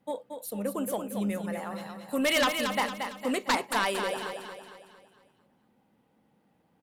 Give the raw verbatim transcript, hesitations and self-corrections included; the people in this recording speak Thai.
สมมติถ้าคุณส่งอีเมลมาแล้วคุณไม่ได้รับฟีดแบ็กคุณไม่แปลกใจเลย